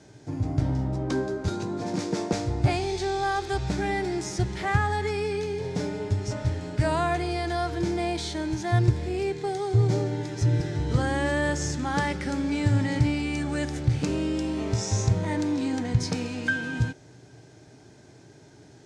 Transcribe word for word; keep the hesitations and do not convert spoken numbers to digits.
Angel of the principalities, guardian of nations and peoples, bless my community with peace and unity.